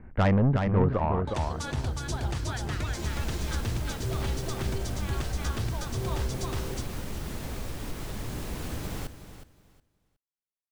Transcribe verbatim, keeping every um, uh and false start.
Diamond, Diamond goes on. Goes on.